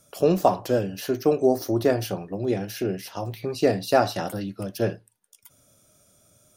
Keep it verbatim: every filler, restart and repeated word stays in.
同坊镇是中国福建省龙岩市长汀县下辖的一个镇。